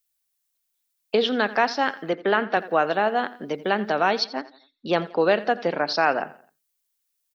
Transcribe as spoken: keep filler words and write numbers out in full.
És una casa de planta quadrada, de planta baixa i amb coberta terrassada.